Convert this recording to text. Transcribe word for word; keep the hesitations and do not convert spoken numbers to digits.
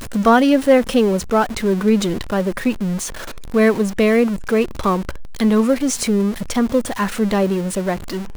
The body of their king was brought to Agrigent by the Cretans, where it was buried with great pomp, and over his tomb a temple to Aphrodite was erected.